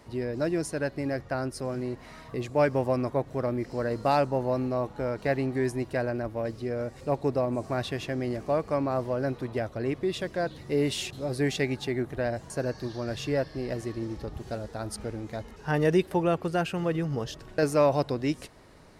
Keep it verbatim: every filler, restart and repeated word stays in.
Nagyon szeretnének táncolni, és bajba vannak akkor, amikor egy bálba vannak, keringőzni kellene, vagy lakodalmak, más események alkalmával, nem tudják a lépéseket, és az ő segítségükre szeretünk volna sietni, ezért indítottuk el a tánckörünket. Hányadik foglalkozáson vagyunk most? Ez a hatodik.